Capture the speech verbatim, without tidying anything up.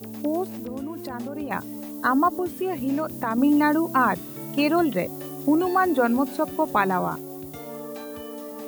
ᱯᱳᱥ ᱫᱷᱚᱱᱩ ᱪᱟᱸᱫᱳ ᱨᱮᱭᱟᱜ ᱟᱢᱵᱟᱵᱟᱹᱥᱤᱭᱟᱹ ᱦᱤᱞᱳᱜ ᱛᱟᱢᱤᱞᱱᱟᱲᱩ ᱟᱨ ᱠᱮᱨᱚᱞ ᱨᱮ ᱦᱚᱱᱩᱢᱟᱱ ᱡᱚᱱᱢᱳᱛᱥᱚᱵᱽ ᱠᱚ ᱯᱟᱞᱟᱣᱟ ᱾